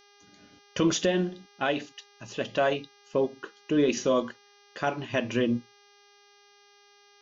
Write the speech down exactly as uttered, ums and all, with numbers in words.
Twngsten, aifft, athletau, ffowc, dwyieithog, carnhedryn.